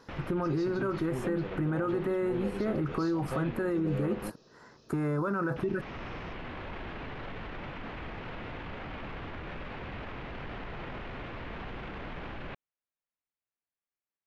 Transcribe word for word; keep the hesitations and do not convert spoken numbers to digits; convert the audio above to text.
Es que yo creo que es el primero que te dije, el código fuente de Bill Gates, que bueno, lo estoy...